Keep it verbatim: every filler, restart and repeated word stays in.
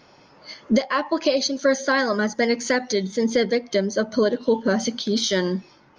The application for asylum has been accepted since they are victims of political persecution.